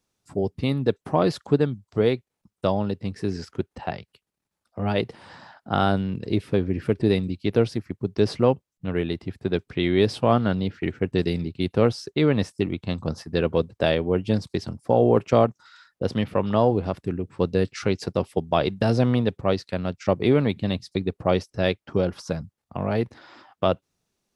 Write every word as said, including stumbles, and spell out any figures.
fourteen, the price couldn't break. The only thing is it could take. All right. And if I refer to the indicators, if you put the slope relative to the previous one, and if you refer to the indicators, even still we can consider about the divergence based on forward chart. That's mean from now we have to look for the trade setup for buy. It doesn't mean the price cannot drop. Even we can expect the price tag twelve cent. All right, but